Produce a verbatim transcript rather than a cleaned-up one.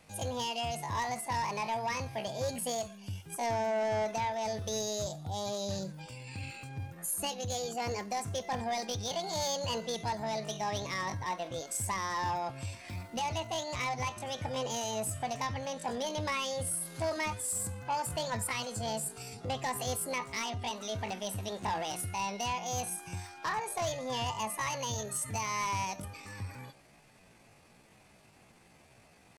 In here, there is also another one for the exit. So there will be a segregation of those people who will be getting in and people who will be going out of the beach. So the only thing I would like to recommend is for the government to minimize too much posting of signages because it's not eye-friendly for the visiting tourists. And there is also in here a signage that